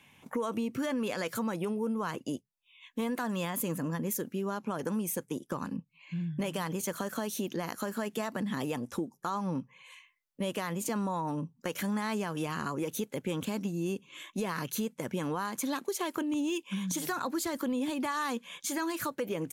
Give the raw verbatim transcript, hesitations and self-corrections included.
กลัวมีเพื่อนมีอะไรเข้ามายุ่งวุ่นวายอีกเพราะฉะนั้นตอนนี้สิ่งสำคัญที่สุดพี่ว่าพลอยต้องมีสติก่อนในการที่จะค่อยๆคิดและค่อยๆแก้ปัญหาอย่างถูกต้องในการที่จะมองไปข้างหน้ายาวๆอย่าคิดแต่เพียงแค่ดีอย่าคิดแต่เพียงว่าฉันรักผู้ชายคนนี้ฉันต้องเอาผู้ชายคนนี้ให้ได้ฉันต้องให้เขาเป็นอย่าง